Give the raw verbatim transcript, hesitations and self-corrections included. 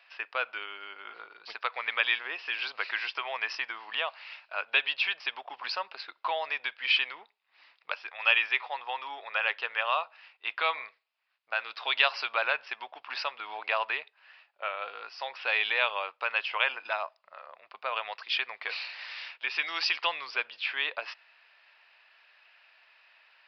C'est pas de, c'est pas qu'on est mal élevé, c'est juste bah, que justement on essaye de vous lire. Euh, d'habitude c'est beaucoup plus simple parce que quand on est depuis chez nous, bah, on a les écrans devant nous, on a la caméra, et comme bah, notre regard se balade, c'est beaucoup plus simple de vous regarder euh, sans que ça ait l'air euh, pas naturel. Là, euh, on peut pas vraiment tricher, donc euh, laissez-nous aussi le temps de nous habituer à